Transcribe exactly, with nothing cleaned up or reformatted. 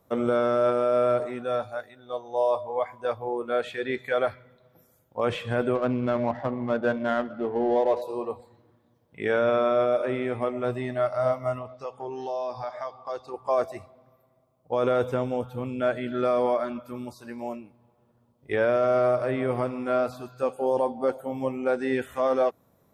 لا إله إلا الله وحده لا شريك له وأشهد أن محمدًا عبده ورسوله يا أيها الذين آمنوا اتقوا الله حق تقاته ولا تموتن إلا وأنتم مسلمون يا أيها الناس اتقوا ربكم الذي خلق